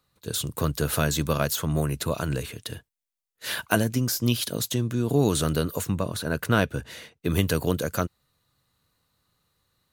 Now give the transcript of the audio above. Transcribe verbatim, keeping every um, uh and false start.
dessen Konterfei sie bereits vom Monitor anlächelte. Allerdings nicht aus dem Büro, sondern offenbar aus einer Kneipe. Im Hintergrund erkannte